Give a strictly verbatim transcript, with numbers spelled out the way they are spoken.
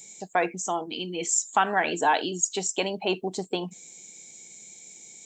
to focus on in this fundraiser is just getting people to think